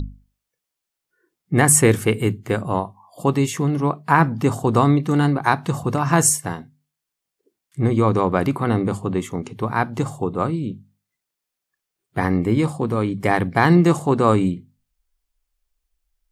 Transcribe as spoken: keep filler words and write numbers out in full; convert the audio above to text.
نه صرف ادعا، خودشون رو عبد خدا میدونن و عبد خدا هستن. اینو یادآوری کنن به خودشون که تو عبد خدایی، بنده خدایی، در بند خدایی.